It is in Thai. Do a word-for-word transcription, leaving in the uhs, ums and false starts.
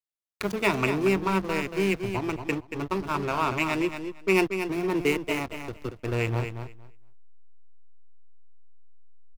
ก็ทุกอย่างมันเงียบมากเลยพี่ผมว่ามันเป็นมันต้องทำแล้วอะไม่งั้นนี่ไม่งั้นไม่งั้นไม่งั้นมัน dead air สุดๆไปเลยนะ